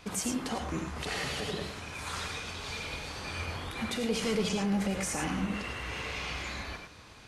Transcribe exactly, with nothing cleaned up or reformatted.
Zehn Toppen. Natürlich werde ich lange weg sein.